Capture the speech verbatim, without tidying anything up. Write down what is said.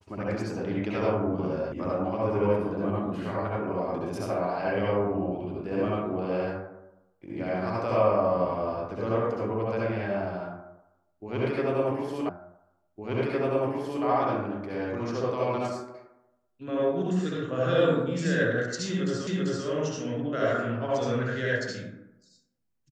مركز تدريب كده، ويبقى المحاضر واقف قدامك وبيشرح لك وبتسأل على حاجة وقدامك، ويعني حتى تجرب تجربة تانية. وغير كده ده مطلوب سوق وغير كده ده مطلوب سوق العمل، انك كل شوية تطور نفسك. موجود في القاهرة والجيزة كتير، بس بس هو مش موجود في المحافظة اللي أنا فيها كتير.